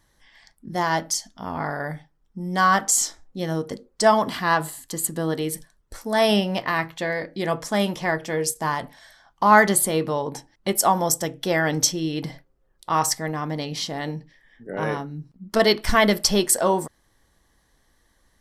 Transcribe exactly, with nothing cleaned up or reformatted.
that are not, you know, that don't have disabilities, playing actor, you know, playing characters that are disabled, it's almost a guaranteed Oscar nomination. Right. Um, but it kind of takes over.